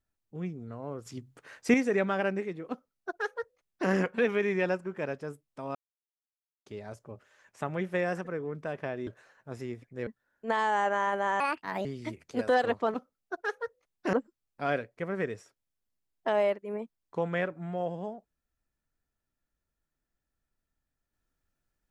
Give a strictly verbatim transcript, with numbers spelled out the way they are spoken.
Uy, no, sí. Sí, sería más grande que yo. Preferiría las cucarachas todas. Qué asco. Está muy fea esa pregunta, Cari. Así, de... Nada, nada, nada. Ay, Ay, qué no te asco. respondo. A ver, ¿qué prefieres? A ver, dime. ¿Comer mojo